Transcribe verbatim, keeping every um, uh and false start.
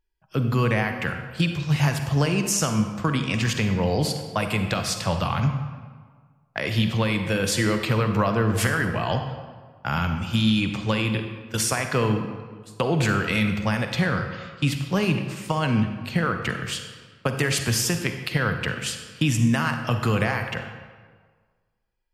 a good actor. He pl- has played some pretty interesting roles, like in Dusk Till Dawn. He played the serial killer brother very well. Um, he played the psycho soldier in Planet Terror. He's played fun characters, but they're specific characters. He's not a good actor.